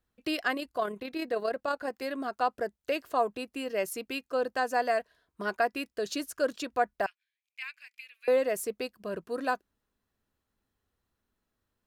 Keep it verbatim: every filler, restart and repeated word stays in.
T आनी quantity दवरपा खातीर म्हाका प्रत्येक फावटी ती रेसिपी करता जाल्यार म्हाका ती तशीच करची पडटा त्या खातीर वेळ रेसिपीक भरपूर लाग